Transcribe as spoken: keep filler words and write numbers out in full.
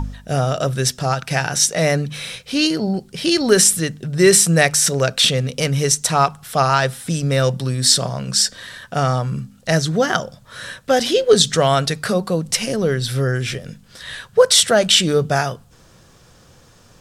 uh, of this podcast. And he he listed this next selection in his top five female blues songs um, as well. But he was drawn to Koko Taylor's version. What strikes you about